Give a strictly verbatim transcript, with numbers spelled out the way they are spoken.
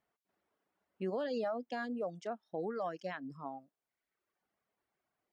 如果你有一間用咗好耐嘅銀行